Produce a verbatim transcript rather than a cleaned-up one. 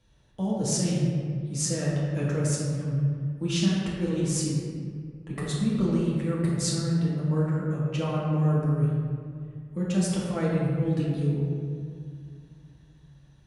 "All the same," he said, addressing him, "we shan't release you, because we believe you're concerned in the murder of John Marbury. We're justified in holding you."